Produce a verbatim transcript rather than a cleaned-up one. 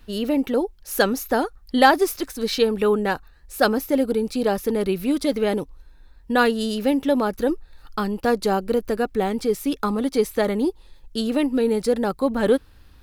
ఈవెంట్లో సంస్థ లాజిస్టిక్స్ విషయంలో ఉన్న సమస్యల గురించి రాసిన రివ్యూ చదివాను. నా ఈ ఈవెంట్లో మాత్రం అంతా జాగ్రత్తగా ప్లాన్ చేసి అమలు చేస్తారని ఈవెంట్ మేనేజర్ నాకు భరో